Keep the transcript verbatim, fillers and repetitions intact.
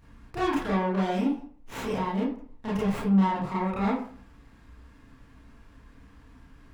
Don't go away, she added, addressing Madame Hollerbach.